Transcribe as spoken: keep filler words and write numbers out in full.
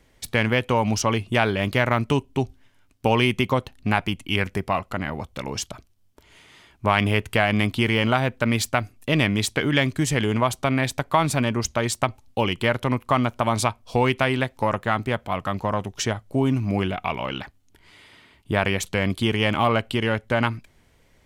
Järjestöjen vetoomus oli jälleen kerran tuttu, poliitikot näpit irti palkkaneuvotteluista. Vain hetkeä ennen kirjeen lähettämistä enemmistö Ylen kyselyyn vastanneista kansanedustajista oli kertonut kannattavansa hoitajille korkeampia palkankorotuksia kuin muille aloille. Järjestöjen kirjeen allekirjoittajana